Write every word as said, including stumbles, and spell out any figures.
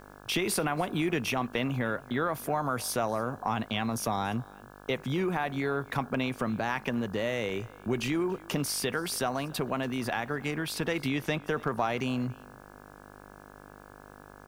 Jason, I want you to jump in here. You're a former seller on Amazon. If you had your company from back in the day, would you consider selling to one of these aggregators today? Do you think they're providing